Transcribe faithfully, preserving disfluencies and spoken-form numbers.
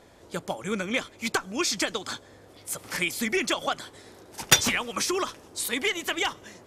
要保留能量与大魔石战斗的，怎么可以随便召唤呢？既然我们输了，随便你怎么样。